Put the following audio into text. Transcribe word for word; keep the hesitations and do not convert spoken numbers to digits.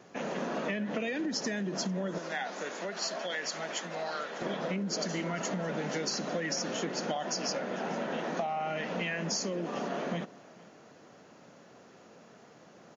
And but I understand it's more than that. That Voyage Supply is much more, aims to be much more than just a place that ships boxes out. Uh, and so my